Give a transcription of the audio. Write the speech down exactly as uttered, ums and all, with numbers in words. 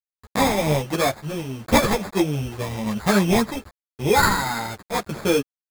Hey, good afternoon. Kevin Hastings and Helen Yancey. Live episode